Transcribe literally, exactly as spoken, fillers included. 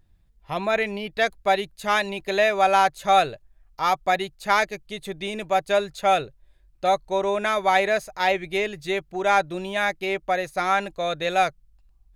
हमर नीटक परीक्षा निकलयवला छल आ परीक्षाक किछु दिन बचल छल, तऽ कोरोना वाइरस आबि गेल जे पूरा दुनियाकेँ परेसान कऽ देलक।